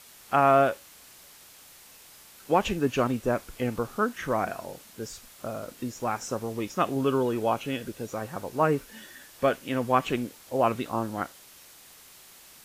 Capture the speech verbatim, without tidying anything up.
Uh, watching the Johnny Depp Amber Heard trial this uh, these last several weeks, not literally watching it because I have a life, but you know, watching a lot of the on